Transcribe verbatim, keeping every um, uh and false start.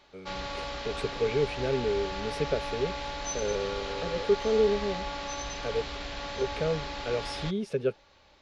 Euh, donc ce projet au final ne, ne s'est pas fait. Euh, avec aucun des lauréats. Avec aucun. Alors si, c'est-à-dire